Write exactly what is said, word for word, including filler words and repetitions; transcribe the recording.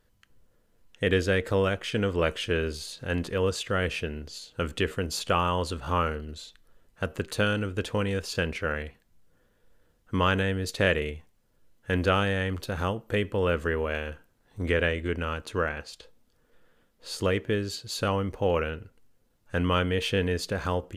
It is a collection of lectures and illustrations of different styles of homes at the turn of the twentieth century. My name is Teddy, and I aim to help people everywhere get a good night's rest. Sleep is so important, and my mission is to help